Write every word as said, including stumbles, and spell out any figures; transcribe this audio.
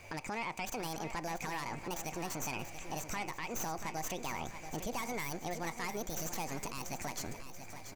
on the corner of First and Main in Pueblo, Colorado, next to the Convention Center. It is part of the Art and Soul Pueblo Street Gallery. In two thousand nine, it was one of five new pieces chosen to add to the collection.